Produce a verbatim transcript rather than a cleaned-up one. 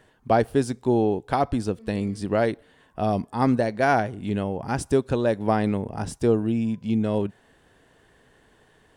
buy physical copies of things, right? Um, I'm that guy, you know, I still collect vinyl. I still read, you know,